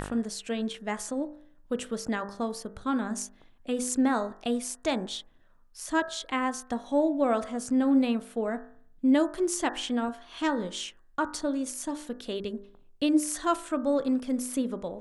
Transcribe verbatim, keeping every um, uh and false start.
from the strange vessel, which was now close upon us, a smell, a stench, such as the whole world has no name for, no conception of, hellish, utterly suffocating, insufferable, inconceivable.